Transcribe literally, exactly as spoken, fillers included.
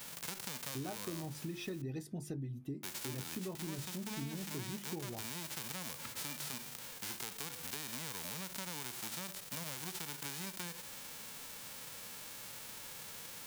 Là commence l'échelle des responsabilités et la subordination qui monte jusqu'au roi.